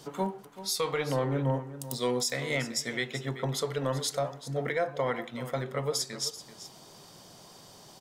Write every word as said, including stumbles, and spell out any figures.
sobrenome no Zoho C R M. Você vê que aqui o campo sobrenome está como obrigatório, que nem eu falei para vocês.